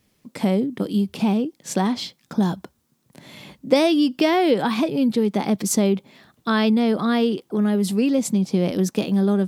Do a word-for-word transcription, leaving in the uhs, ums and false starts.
co.uk slash club. There you go. I hope you enjoyed that episode. I know I, when I was re-listening to it, was getting a lot of